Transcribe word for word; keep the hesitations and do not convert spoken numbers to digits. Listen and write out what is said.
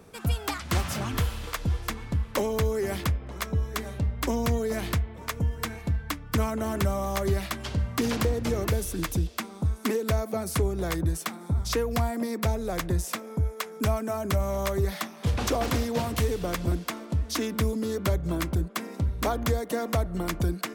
Oh yeah, oh yeah, no no no yeah. Me baby obesity, me love and soul like this. She whine me bad like this. No no no yeah. Chubby one K bad man, she do me bad man thing. Bad girl care bad man thing.